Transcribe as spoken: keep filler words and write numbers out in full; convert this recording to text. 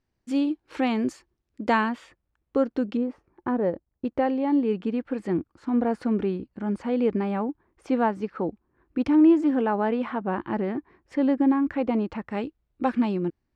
इंराजि, फ्रेन्च, डाच, पुर्तुगिस आरो इटालियान लिरगिरिफोरजों समब्रा समब्रि रनसाय लिरनायाव शिवाजीखौ बिथांनि जोहोलावारि हाबा आरो सोलोगोनां खायदानि थाखाय बाख्नायोमोन।